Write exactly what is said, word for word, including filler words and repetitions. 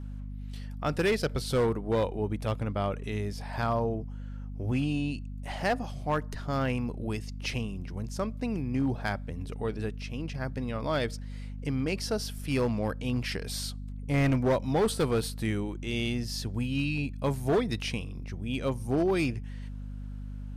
On today's episode, what we'll be talking about is how we have a hard time with change. When something new happens or there's a change happening in our lives, it makes us feel more anxious. And what most of us do is we avoid the change. We avoid